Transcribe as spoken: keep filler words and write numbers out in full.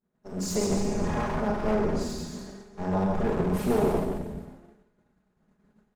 and singing out like those, and I'll put it on the floor.